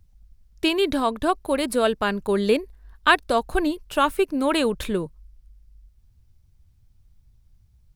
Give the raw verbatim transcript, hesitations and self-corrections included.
তিনি ঢকঢক করে জল পান করলেন, আর তখনই ট্রাফিক নড়ে উঠল।